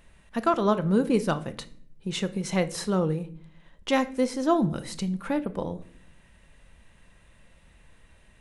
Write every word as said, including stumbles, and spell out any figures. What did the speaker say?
I got a lot of movies of it. He shook his head slowly. Jack, this is almost incredible.